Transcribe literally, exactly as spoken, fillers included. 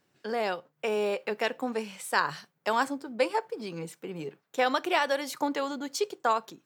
Léo, eh, eu quero conversar. É um assunto bem rapidinho esse primeiro, que é uma criadora de conteúdo do TikTok.